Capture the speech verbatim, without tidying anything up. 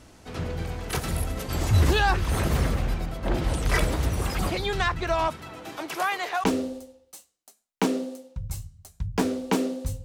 Can you knock it off? I'm trying to help.